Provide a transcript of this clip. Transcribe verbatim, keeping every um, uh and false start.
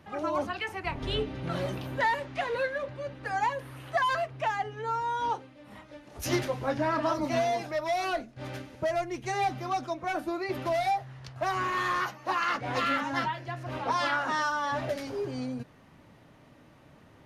Por favor, sálgase de aquí. ¡Sácalo, locutora! ¡Sácalo! Sí, papá, ya, vamos. Ok, me voy. Pero ni crean que voy a comprar su disco, ¿eh? ¡Ah! Ya, ya, ya, ya, ya, ya, ya, ya.